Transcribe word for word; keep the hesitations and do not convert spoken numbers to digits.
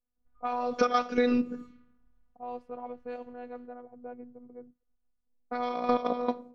اه طلع ترند. اه الصراحة بس هي أغنية جامدة، أنا بحبها جدا بجد. اه